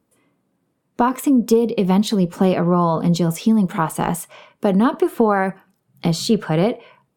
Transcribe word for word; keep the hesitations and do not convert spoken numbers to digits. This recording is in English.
Boxing did eventually play a role in Jill's healing process, but not before, as she put it,